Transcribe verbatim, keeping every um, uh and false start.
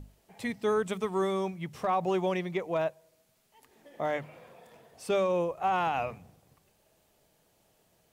Two-thirds of the room, you probably won't even get wet. All right. So uh,